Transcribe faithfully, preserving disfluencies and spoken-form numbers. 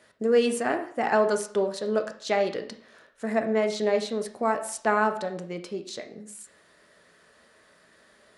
Louisa, the eldest daughter, looked jaded, for her imagination was quite starved under their teachings.